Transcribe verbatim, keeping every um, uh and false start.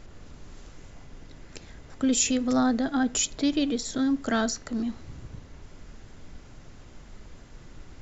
включи влада а четыре рисуем красками